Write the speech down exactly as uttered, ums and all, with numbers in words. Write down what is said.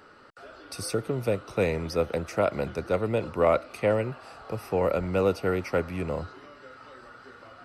To circumvent claims of entrapment, the government brought Karen before a military tribunal.